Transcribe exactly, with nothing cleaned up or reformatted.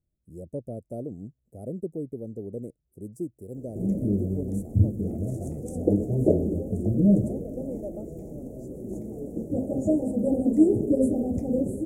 எப்ப பார்த்தாலும் கரண்ட் போயிட்டு வந்த உடனே ஃப்ரிட்ஜை திறந்தாலே போன சாப்பாட்டு